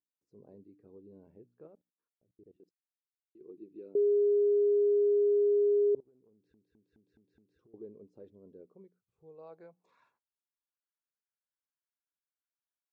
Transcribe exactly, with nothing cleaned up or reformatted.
Zum einen die Carolina Helsgaard, welches die Olivia und, Autorin und Zeichnerin der Comicvorlage.